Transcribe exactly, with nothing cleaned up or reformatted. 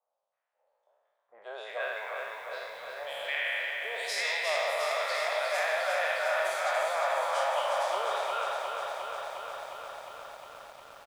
Jeg ved ikke, om det er